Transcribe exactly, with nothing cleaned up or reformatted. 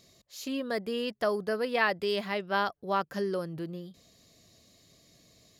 ꯁꯤꯃꯗꯤ ꯇꯧꯗꯕ ꯌꯥꯗꯦ ꯍꯥꯏꯕ ꯋꯥꯈꯜꯂꯣꯟꯗꯨꯅꯤ꯫